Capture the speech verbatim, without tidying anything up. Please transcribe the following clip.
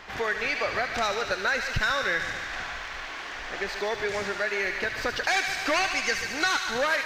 For a knee, but Reptile with a nice counter. I guess Scorpion wasn't ready to get such a... And Scorpion just knocked right